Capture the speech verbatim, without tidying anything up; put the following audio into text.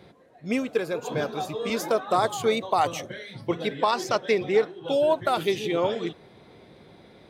mil e trezentos metros de pista, taxiway e pátio, porque passa a atender toda a região